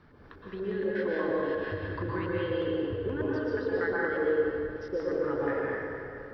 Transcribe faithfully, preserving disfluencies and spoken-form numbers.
Beautiful, great, not super sparkling silver color.